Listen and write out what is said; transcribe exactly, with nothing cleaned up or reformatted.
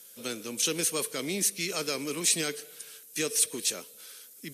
Będą Przemysław Kamiński, Adam Ruśniak, Piotr Kucia.